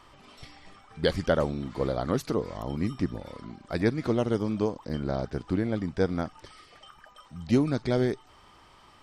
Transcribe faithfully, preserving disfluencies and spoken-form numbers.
Voy a citar a un colega nuestro, a un íntimo. Ayer Nicolás Redondo, en la tertulia en la linterna, dio una clave